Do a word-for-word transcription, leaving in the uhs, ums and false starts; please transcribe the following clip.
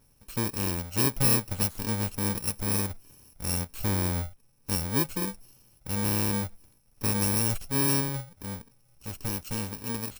to a JPEG, because that's the easiest way to upload uh, to uh, YouTube. And then, then my last one, uh, just kind of change the end of it